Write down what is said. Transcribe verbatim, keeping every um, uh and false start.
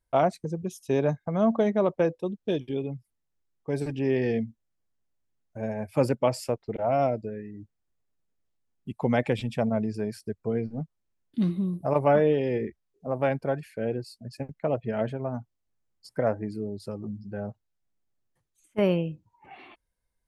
Acho que isso é besteira. A mesma coisa que ela pede todo período. Coisa de é, fazer passo saturada e, e como é que a gente analisa isso depois, né? Uhum. Ela vai, ela vai entrar de férias. Aí sempre que ela viaja, ela escraviza os alunos dela. Sei.